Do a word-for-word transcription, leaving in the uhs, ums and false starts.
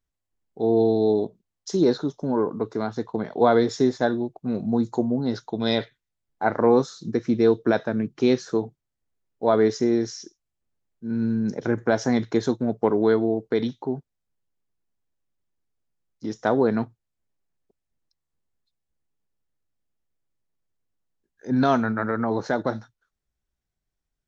O sí, eso es como lo, lo que más se come. O a veces algo como muy común es comer arroz de fideo, plátano y queso. O a veces mm, reemplazan el queso como por huevo perico y está bueno. No, no, no, no, no. O sea, cuando,